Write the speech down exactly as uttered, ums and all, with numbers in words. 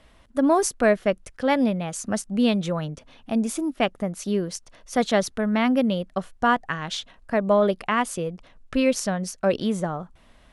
The most perfect cleanliness must be enjoined, and disinfectants used, such as permanganate of potash, carbolic acid, Pearson's, or Izal.